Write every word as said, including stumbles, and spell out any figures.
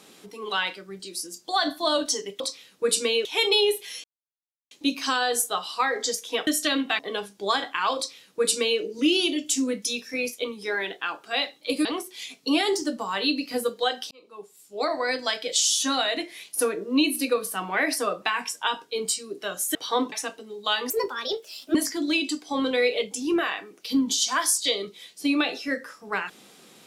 Something like it reduces blood flow to the which may kidneys because the heart just can't system back enough blood out, which may lead to a decrease in urine output. It could and the body because the blood can't go forward like it should, so it needs to go somewhere, so it backs up into the pump, backs up in the lungs, in the body. And this could lead to pulmonary edema, congestion, so you might hear crack.